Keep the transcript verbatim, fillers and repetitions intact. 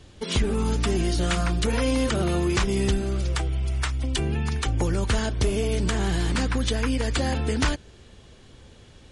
The truth is I'm braver with you. Oloka pena na kujaira tape.